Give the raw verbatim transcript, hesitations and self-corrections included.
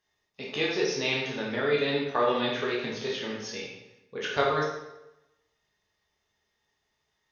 It gives its name to the Merredin parliamentary constituency, which covers